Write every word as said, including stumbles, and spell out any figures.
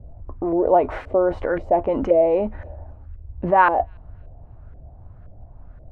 like first or second day that